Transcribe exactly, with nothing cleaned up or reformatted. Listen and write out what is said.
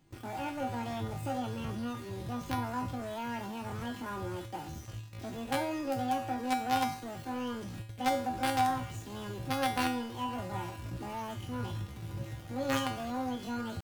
For everybody in the city of Manhattan, just how lucky we are to have an icon like this. If you go into the upper Midwest, you'll find Babe the Blue Ox and Paul Bunyan everywhere. They're iconic. We have the only Johnny